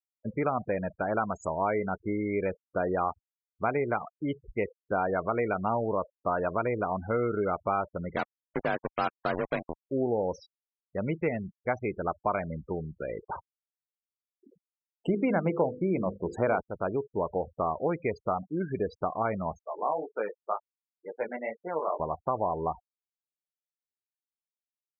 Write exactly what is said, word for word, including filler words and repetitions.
tilanteen, että elämässä on aina kiirettä ja välillä itkettää ja välillä naurattaa ja välillä on höyryä päässä, mikä pitäisi päästää jotenkin ulos. Ja miten käsitellä paremmin tunteita? Kipinä Mikon kiinnostus heräsi tätä juttua kohtaa oikeastaan yhdestä ainoasta lauseesta, ja se menee seuraavalla tavalla.